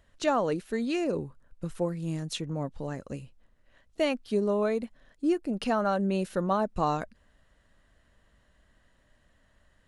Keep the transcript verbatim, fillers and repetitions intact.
"Jolly for you," before he answered more politely. "Thank you, Lloyd. You can count on me for my part."